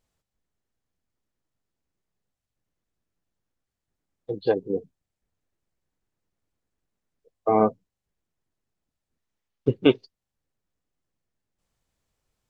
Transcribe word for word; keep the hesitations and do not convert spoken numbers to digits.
Exactly. हाँ।